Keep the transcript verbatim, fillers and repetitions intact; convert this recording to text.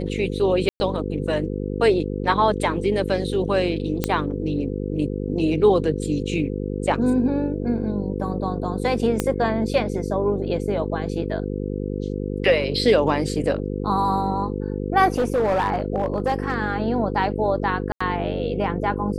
去做一些综合评分，会然后奖金的分数会影响你你你落的集聚这样子。嗯哼，嗯嗯，懂懂懂，所以其实是跟现实收入也是有关系的。对，是有关系的。哦，那其实我来我我在看啊，因为我待过大概两家公司